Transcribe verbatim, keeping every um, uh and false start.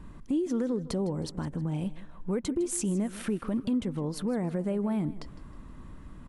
These little doors, by the way, were to be seen at frequent intervals wherever they went.